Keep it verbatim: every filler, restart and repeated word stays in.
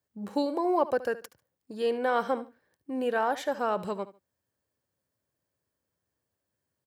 भूमौ अपतत्, येनाहं निराशः अभवम्।